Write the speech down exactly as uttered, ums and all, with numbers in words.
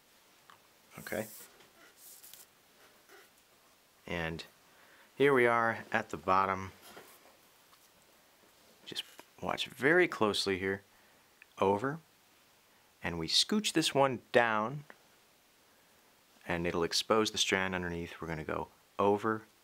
Okay. And here we are at the bottom. Just watch very closly here. Over. And we scooch this one down, and it'll expose the strand underneath. We're going to go over,